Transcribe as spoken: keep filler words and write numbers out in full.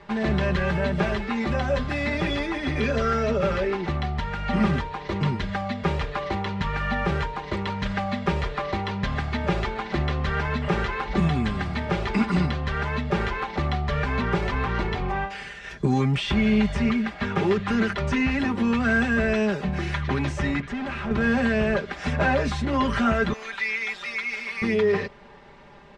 ومشيتي وطرقتي الابواب ونسيتي الحباب اشنو خاقولي لي